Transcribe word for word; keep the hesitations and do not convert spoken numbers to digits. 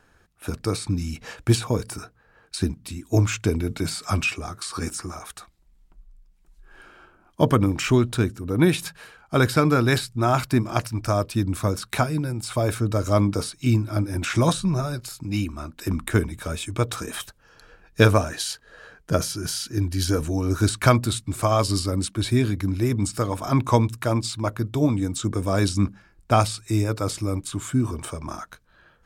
wird das nie. Bis heute sind die Umstände des Anschlags rätselhaft. Ob er nun Schuld trägt oder nicht, Alexander lässt nach dem Attentat jedenfalls keinen Zweifel daran, dass ihn an Entschlossenheit niemand im Königreich übertrifft. Er weiß, dass es in dieser wohl riskantesten Phase seines bisherigen Lebens darauf ankommt, ganz Makedonien zu beweisen, dass er das Land zu führen vermag.